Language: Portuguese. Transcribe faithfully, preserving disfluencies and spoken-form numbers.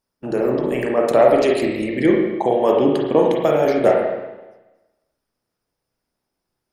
Andando em uma trave de equilíbrio com um adulto pronto para ajudar.